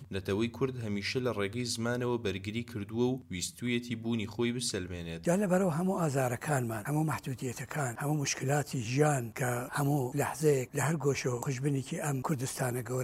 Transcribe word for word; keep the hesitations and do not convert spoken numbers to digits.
نەتەوەی کورد هەمیشە لە ڕێگەی زمانەوە بەرگری کردووە و ویستویەتی بوونی خۆی بسەلمێنێت. جا لەبەرەوە هەموو ئازارەکانمان، هەموو مەحدودیەتەکان، هەموو مشکلاتی ژیان کە هەموو لەحزەیەک لە هەر گۆشە و خوشبنێکی ئەم کوردستانە گەورە